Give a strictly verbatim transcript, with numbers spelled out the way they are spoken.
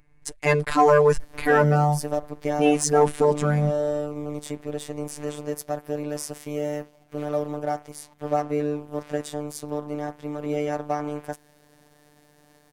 and color with caramel. Se va putea needs no filtering. Municipiul reședințele județ parcările să fie până la urmă gratis. Probabil vor trece în subordinea primăriei, iar banii în casă